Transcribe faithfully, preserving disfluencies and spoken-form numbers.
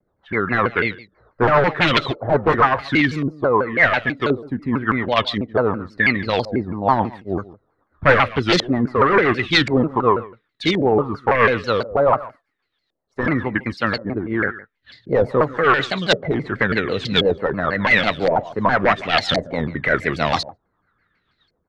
here nowadays. They're all kind of a big off season, so yeah, I think those two teams are going to be watching each other in the standings all season long for playoff positioning. So it really is a huge win for the T-Wolves as far as uh, playoff standings will be concerned at the end of the year. Yeah, so for some of the Pacer fans that are listening to this right now, they might have watched, they might have watched last night's game because there was no